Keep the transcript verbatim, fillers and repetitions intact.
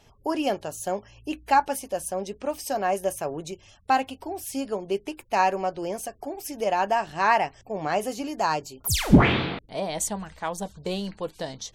orientação e capacitação de profissionais da saúde para que consigam detectar uma doença considerada rara com mais agilidade. É, essa é uma causa bem importante.